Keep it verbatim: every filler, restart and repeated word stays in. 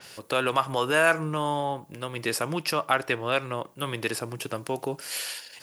O todo lo más moderno no me interesa mucho. Arte moderno no me interesa mucho tampoco.